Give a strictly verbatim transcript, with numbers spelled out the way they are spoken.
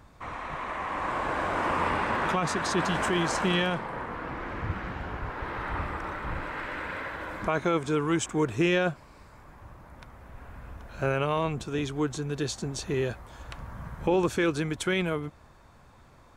Classic city trees here. Back over to the Roost Wood here. And then on to these woods in the distance here. All the fields in between are